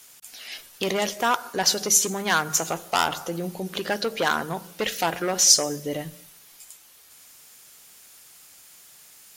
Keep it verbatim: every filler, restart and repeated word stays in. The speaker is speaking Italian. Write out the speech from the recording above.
In realtà la sua testimonianza fa parte di un complicato piano per farlo assolvere.